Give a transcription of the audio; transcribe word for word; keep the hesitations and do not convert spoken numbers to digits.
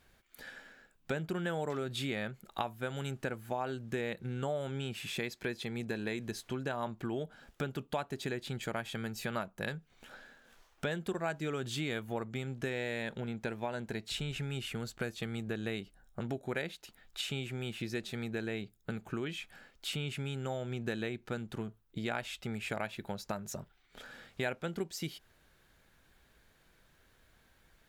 Pentru neurologie avem un interval de nouă mii și șaisprezece mii de lei destul de amplu pentru toate cele cinci orașe menționate. Pentru radiologie vorbim de un interval între cinci mii și unsprezece mii de lei în București, cinci mii și zece mii de lei în Cluj, cinci mii - nouă mii de lei pentru Iași, Timișoara și Constanța. Iar pentru psihi